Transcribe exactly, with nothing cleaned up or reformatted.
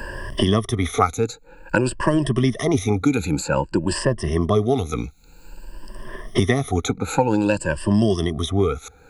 He loved to be flattered and was prone to believe anything good of himself that was said to him by one of them. He therefore took the following letter for more than it was worth.